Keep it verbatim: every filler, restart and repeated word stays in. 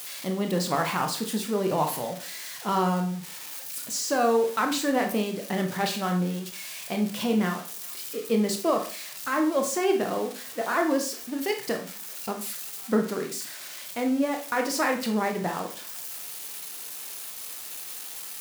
and windows of our house, which was really awful. Um, so I'm sure that made an impression on me and came out in this book. I will say, though, that I was the victim of burglaries, and yet I decided to write about